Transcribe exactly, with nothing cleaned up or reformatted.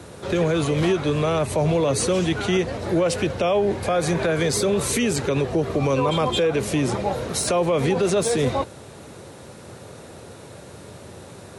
Tem um resumido na formulação de que o hospital faz intervenção física no corpo humano, na matéria física. Salva vidas assim.